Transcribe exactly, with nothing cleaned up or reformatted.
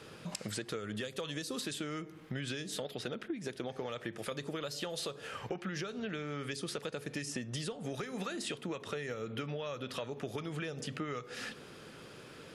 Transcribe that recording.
Vous êtes le directeur du vaisseau, c'est ce musée, centre, on ne sait même plus exactement comment l'appeler. Pour faire découvrir la science aux plus jeunes, le vaisseau s'apprête à fêter ses dix ans. Vous réouvrez surtout après deux mois de travaux pour renouveler un petit peu